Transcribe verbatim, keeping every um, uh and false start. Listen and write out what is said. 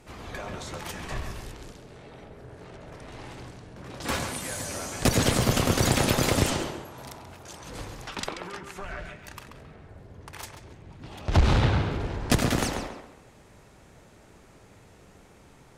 Got a subject. Yes, delivering frag.